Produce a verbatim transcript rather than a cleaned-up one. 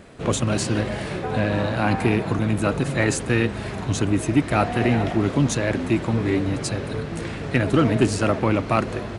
Possono essere eh, anche organizzate feste con servizi di catering oppure concerti, convegni eccetera. E naturalmente ci sarà poi la parte